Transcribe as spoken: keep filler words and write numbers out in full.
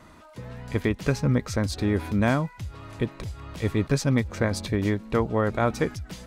If it doesn't make sense to you for now, it, if it doesn't make sense to you, don't worry about it.